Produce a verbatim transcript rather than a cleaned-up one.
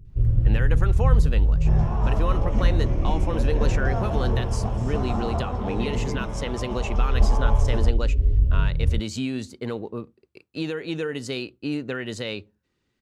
And there are different forms of English. But if you want to proclaim that all forms of English are equivalent, that's really, really dumb. I mean, Yiddish is not the same as English. Ebonics is not the same as English. Uh, if it is used in a either either it is a either it is a